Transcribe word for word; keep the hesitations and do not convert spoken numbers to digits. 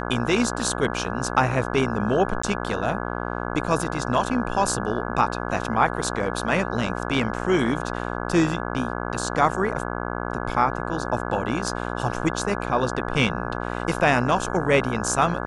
In these descriptions I have been the more particular, because it is not impossible but that microscopes may at length be improved to the discovery of the particles of bodies on which their colours depend, if they are not already in some